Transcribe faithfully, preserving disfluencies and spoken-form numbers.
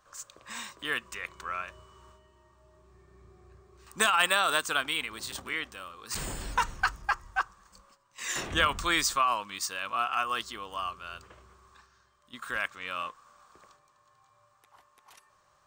You're a dick, bro. No, I know. That's what I mean. It was just weird, though. It was. Yo, please follow me, Sam. I, I like you a lot, man. You crack me up.